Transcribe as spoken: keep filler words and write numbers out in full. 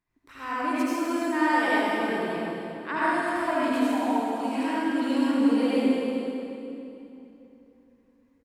फारनैथिंबो रायलायनो लुबैयो आरो थाबायनाय समाव उदैहा गोलैहां मोनलायलायो।